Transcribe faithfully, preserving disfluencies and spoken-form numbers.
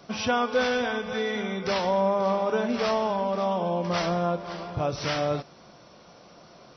شب دیدار یار آمد پس از